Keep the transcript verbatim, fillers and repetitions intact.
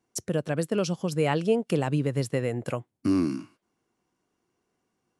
pero a través de los ojos de alguien que la vive desde dentro. Mm.